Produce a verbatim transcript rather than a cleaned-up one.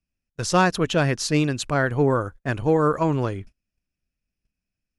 The sights which I had seen inspired horror, and horror only.